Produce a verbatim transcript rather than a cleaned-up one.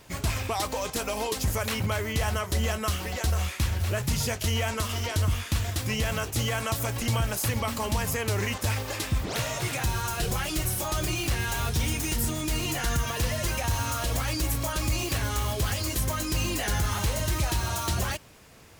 But I gotta tell the whole truth, I need my Rihanna, Rihanna, Rihanna, Leticia, Kiana, Kiana, Diana, Tiana, Fatima, Nasimba, come on, senorita. Lady girl, wine it for me now, give it to me now. My lady girl, wine it for me now, wine it for me now.